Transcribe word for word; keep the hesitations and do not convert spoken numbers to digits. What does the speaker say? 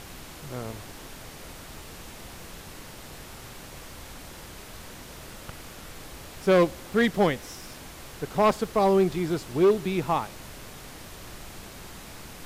Um, so, three points. The cost of following Jesus will be high.